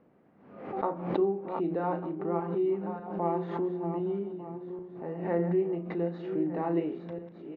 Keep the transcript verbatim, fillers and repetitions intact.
Abdul Kadir Ibrahim, Kwa Soon Bee and Henry Nicholas Ridley